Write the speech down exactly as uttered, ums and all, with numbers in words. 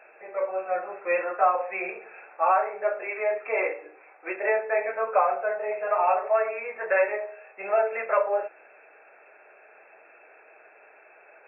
proportional to square root of c, or in the previous case with respect to concentration alpha is direct inversely proportional